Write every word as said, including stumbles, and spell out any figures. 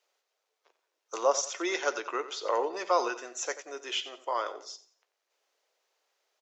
The last three header groups are only valid in second edition files.